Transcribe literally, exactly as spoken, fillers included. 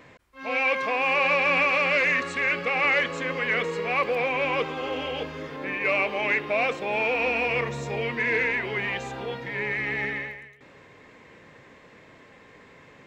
Подайте, дайте мне свободу, я мой позор сумею искупить.